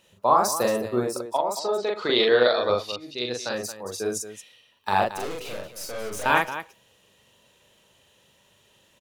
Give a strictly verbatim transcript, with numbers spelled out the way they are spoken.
Boston, who is also the creator of a few data science courses at DataCamp. So Zach